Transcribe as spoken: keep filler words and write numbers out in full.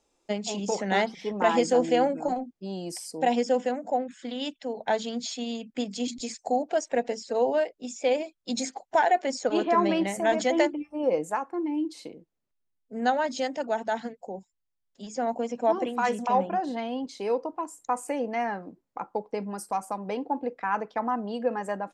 É Isso, né, importante para demais, resolver um amiga. con para Isso. resolver um conflito, a gente pedir desculpas para a pessoa e ser e desculpar a E pessoa também, realmente né, se não adianta arrepender, exatamente. não adianta guardar rancor. Isso é uma coisa que eu Não, faz aprendi mal também. pra gente. Eu tô pass passei, né, há pouco tempo uma situação bem complicada, que é uma amiga, mas é da